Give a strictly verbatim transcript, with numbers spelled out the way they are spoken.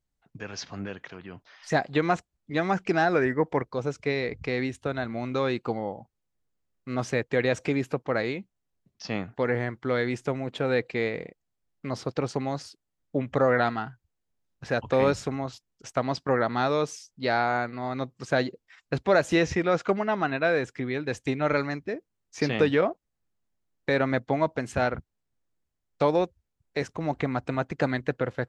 de responder, creo yo. O sea, yo más, yo más que nada lo digo por cosas que, que he visto en el mundo y como, no sé, teorías que he visto por ahí. Sí, Por ejemplo, he visto mucho de que nosotros somos un programa. O sea, ok, todos somos, estamos programados, ya no, no, o sea, es por así decirlo, es como una manera de describir el destino realmente, siento sí, yo, pero me pongo a pensar, todo es como que matemáticamente perfecto.